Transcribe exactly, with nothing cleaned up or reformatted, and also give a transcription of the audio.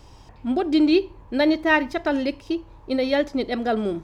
mboddidi dañataari catal lekki ina yaltini ɗemgal mum